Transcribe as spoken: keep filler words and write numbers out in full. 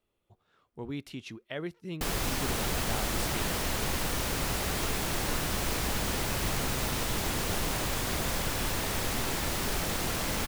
where we teach you everything you need to know about this.